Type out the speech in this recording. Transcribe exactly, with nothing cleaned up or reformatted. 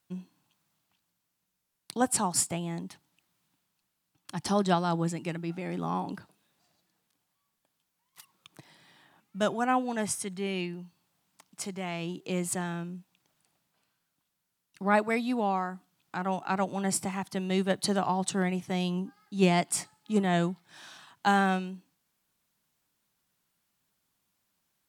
Let's all stand. I told y'all I wasn't going to be very long. But what I want us to do today is um, right where you are. I don't I don't want us to have to move up to the altar or anything yet, you know. Um,